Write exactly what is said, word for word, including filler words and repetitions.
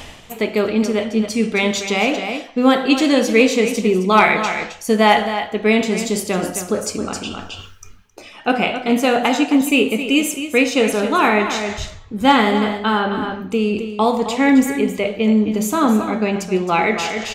that go into that into branch J, we want each of those ratios to be large so that the branches just don't split too much. Okay, and so as you can see, if these ratios are large, then um, the all the terms is that in the sum are going to be large.